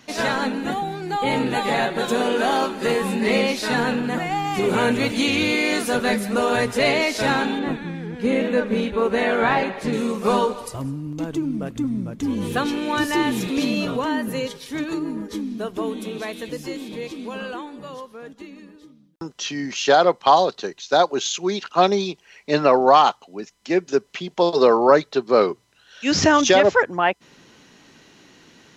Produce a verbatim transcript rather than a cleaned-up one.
In the capital of this nation, two hundred years of exploitation. Give the people their right to vote. Someone asked me, was it true? The voting rights of the district were long overdue. To Shadow Politics. That was Sweet Honey in the Rock with Give the People the Right to Vote. You sound Shadow- different, Mike.